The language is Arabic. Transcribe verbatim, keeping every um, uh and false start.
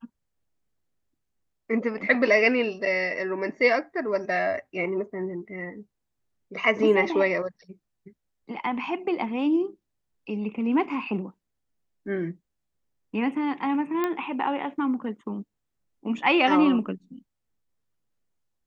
انت بتحب الاغاني ال- الرومانسيه اكتر، ولا يعني مثلا انت بصي الحزينه انا، شويه ولا ايه؟ لا انا بحب الاغاني اللي كلماتها حلوه. امم. يعني مثلا انا مثلا احب قوي اسمع ام كلثوم، ومش اي اغاني لام اه. كلثوم.